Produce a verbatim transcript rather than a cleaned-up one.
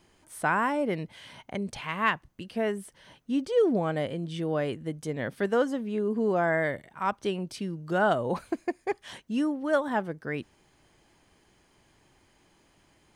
side and and tap, because you do want to enjoy the dinner. For those of you who are opting to go, you will have a great